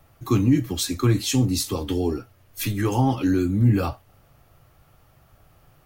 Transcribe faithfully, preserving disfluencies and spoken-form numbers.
Connu pour ses collections d'histoires drôles, figurant le Mulat.